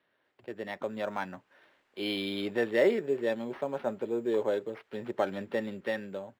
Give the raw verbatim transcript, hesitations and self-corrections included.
que tenía con mi hermano. Y desde ahí, desde ahí me gustan bastante los videojuegos, principalmente Nintendo.